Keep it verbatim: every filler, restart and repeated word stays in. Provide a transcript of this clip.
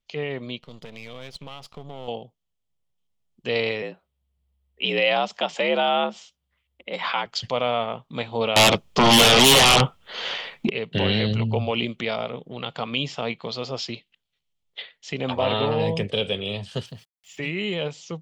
que mi contenido es más como de ideas caseras, eh, hacks para mejorar tu día a día, eh, por ejemplo, Mm, cómo limpiar una camisa y cosas así. Sin embargo, ay, qué entretenido. sí, es